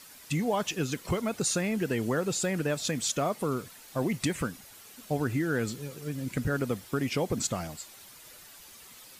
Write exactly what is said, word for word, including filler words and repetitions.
Do you watch, is equipment the same? Do they wear the same? Do they have the same stuff? Or are we different over here as compared to the British Open styles?